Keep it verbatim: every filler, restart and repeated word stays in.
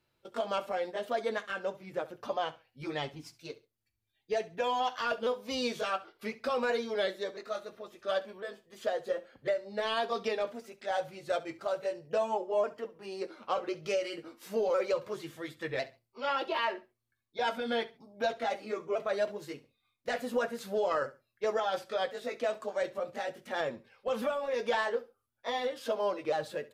Come, my friend. That's why you don't have no visa to come to the United States. You don't have no visa to come to the United States because the pussy clad people decide to them not go get no pussy clad visa because they don't want to be obligated for your pussy freeze to death. No, girl. You have to make blood clot here grow up on your pussy. That is what it's for. Your rascal. That's why you can't cover it from time to time. What's wrong with you, girl? Eh? Some only girl sweat.